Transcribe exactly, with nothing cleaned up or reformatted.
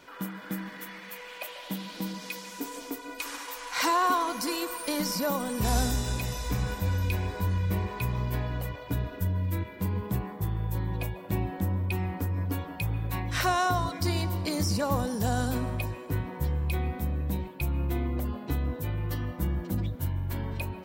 How deep is your love? How deep is your love?